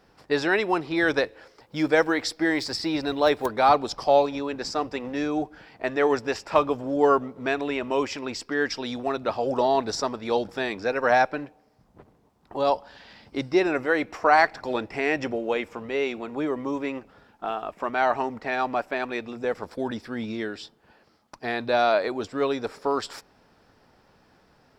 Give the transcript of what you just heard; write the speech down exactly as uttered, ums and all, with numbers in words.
Is there anyone here that you've ever experienced a season in life where God was calling you into something new and there was this tug of war mentally, emotionally, spiritually, you wanted to hold on to some of the old things? That ever happened? Well, it did in a very practical and tangible way for me. When we were moving uh, from our hometown, my family had lived there for forty-three years. And uh, it was really the first